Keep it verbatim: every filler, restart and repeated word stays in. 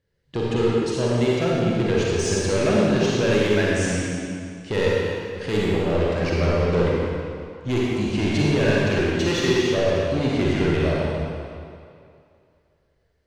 دکتر اسلام نیتانی که داشته سنترال داشته برای مریضی که خیلی موقع تجربه رو داریم، یک ایکیجی میارن جلوی چشش و این ایکیجی رو میدارن